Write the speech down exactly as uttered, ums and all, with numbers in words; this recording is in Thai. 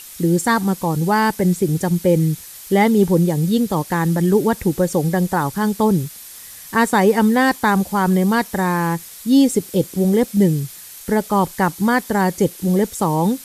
หรือทราบมาก่อนว่าเป็นสิ่งจำเป็นและมีผลอย่างยิ่งต่อการบรรลุวัตถุประสงค์ดังกล่าวข้างต้นอาศัยอำนาจตามความในมาตรายี่สิบเอ็ดวงเล็บหนึ่งประกอบกับมาตราเจ็ดวงเล็บสอง